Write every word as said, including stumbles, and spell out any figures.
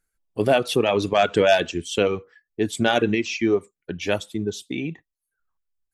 Well, that's what I was about to add you. So it's not an issue of adjusting the speed.